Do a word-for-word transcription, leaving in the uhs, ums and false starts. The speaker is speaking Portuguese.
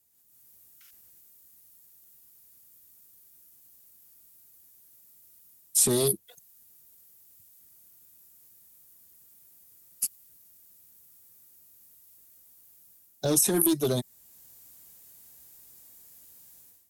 Sim, é o servido, né?